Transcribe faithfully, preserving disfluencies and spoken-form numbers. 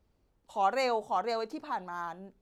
ขอเร็วขอเร็วที่ผ่านมา